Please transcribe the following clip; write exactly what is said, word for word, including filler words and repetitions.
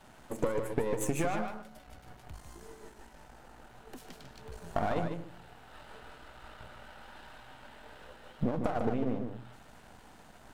Foi F P S já. Vai. Não tá abrindo.